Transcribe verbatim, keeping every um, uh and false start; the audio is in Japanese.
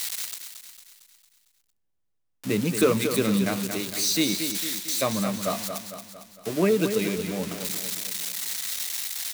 でミクロミクロになっていくし、しかもなんか覚えるというよりも